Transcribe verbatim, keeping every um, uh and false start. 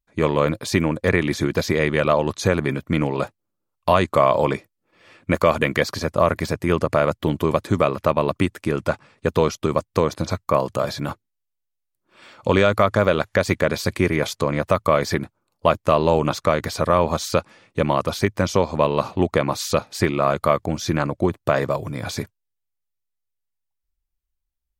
jolloin sinun erillisyytesi ei vielä ollut selvinnyt minulle. Aikaa oli. Ne kahdenkeskiset arkiset iltapäivät tuntuivat hyvällä tavalla pitkiltä ja toistuivat toistensa kaltaisina. Oli aikaa kävellä käsikädessä kirjastoon ja takaisin, laittaa lounas kaikessa rauhassa ja maata sitten sohvalla lukemassa sillä aikaa, kun sinä nukuit päiväuniasi.